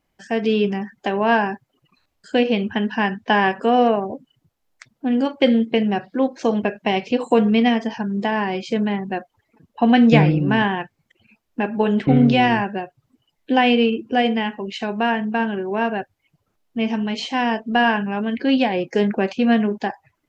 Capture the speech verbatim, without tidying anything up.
คดีนะแต่ว่าเคยเห็นผ่านๆตาก็มันก็เป็นเป็นแบบรูปทรงแปลกๆที่คนไม่น่าจะทำได้ใช่ไหมแบบเพราะมันใหญ่อืมมากแบบบนอืทุ่งหญ้ามแบบไรไรนาของชาวบ้านบ้างหรือว่าแบบในธรรมชาติบ้างแล้วมันก็ใหญ่เกินกว่าที่มนุษย์อะ